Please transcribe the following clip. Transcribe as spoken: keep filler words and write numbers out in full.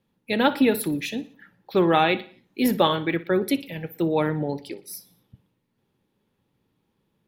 In aqueous solution, chloride is bound by the protic end of the water molecules.